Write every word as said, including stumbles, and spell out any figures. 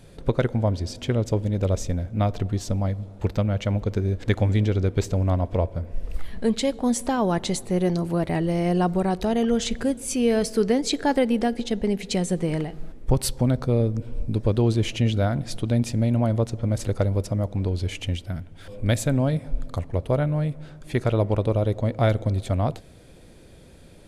După care, cum v-am zis, ceilalți au venit de la sine. N-a trebuit să mai purtăm noi acea muncă de, de convingere de peste un an aproape. În ce constau aceste renovări ale laboratoarelor și câți studenți și cadre didactice beneficiază de ele? Pot spune că după douăzeci și cinci de ani, studenții mei nu mai învață pe mesele care învățam eu acum douăzeci și cinci de ani. Mese noi, calculatoare noi, fiecare laborator are aer condiționat.